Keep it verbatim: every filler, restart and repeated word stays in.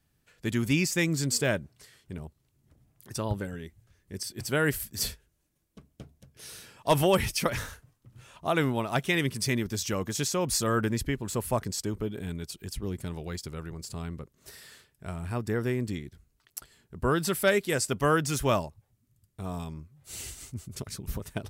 They do these things instead. You know, it's all very, it's, it's very, it's, avoid, try, I don't even want to, I can't even continue with this joke. It's just so absurd, and these people are so fucking stupid, and it's, it's really kind of a waste of everyone's time, but uh, how dare they indeed. The birds are fake? Yes, the birds as well. Um, what the hell?